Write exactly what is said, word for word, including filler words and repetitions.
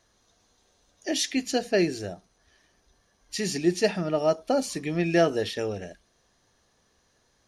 Acki-tt a Fayza, d tizlit i ḥemmleɣ aṭas segmi lliɣ d acawrar.